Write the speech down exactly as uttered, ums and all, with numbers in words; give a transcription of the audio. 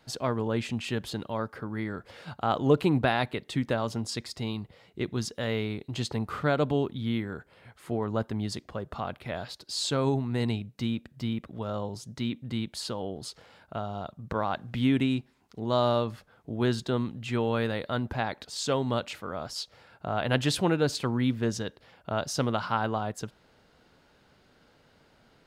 our relationships and our career. Uh, looking back at two thousand sixteen, it was a just incredible year for Let the Music Play podcast. So many deep, deep wells, deep, deep souls uh, brought beauty, love, wisdom, joy. They unpacked so much for us. Uh, and I just wanted us to revisit uh, some of the highlights of